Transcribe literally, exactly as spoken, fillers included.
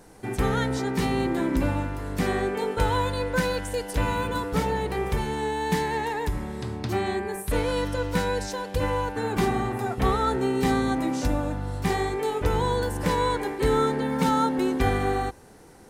Time shall be no more, and the morning breaks eternal, bright and fair, when the saved of earth shall gather over on the other shore, and the roll is called up yonder, I'll be there.